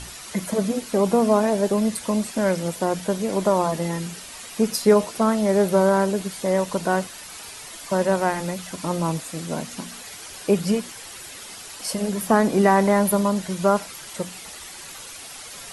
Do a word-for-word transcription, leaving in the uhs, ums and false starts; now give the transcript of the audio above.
E tabii ki o da var. Evet, onu hiç konuşmuyoruz mesela. Tabii o da var yani. Hiç yoktan yere zararlı bir şeye o kadar para vermek çok anlamsız zaten. Eci, şimdi sen ilerleyen zamanda da çok